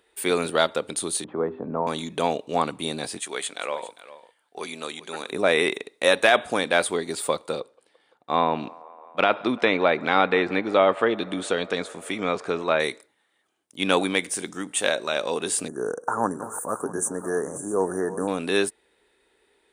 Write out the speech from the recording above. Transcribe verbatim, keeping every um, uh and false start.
feelings wrapped up into a situation, knowing you don't want to be in that situation at all, or you know you're doing like at that point that's where it gets fucked up. Um, but I do think like nowadays niggas are afraid to do certain things for females because like you know we make it to the group chat like, oh, this nigga, I don't even fuck with this nigga, and he over here doing this.